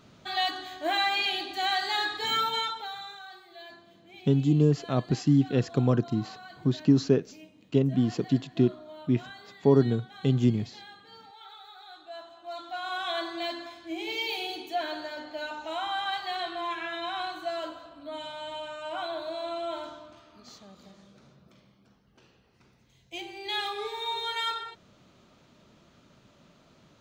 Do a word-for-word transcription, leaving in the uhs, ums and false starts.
Engineers are perceived as commodities whose skill sets can be substituted with foreigner engineers.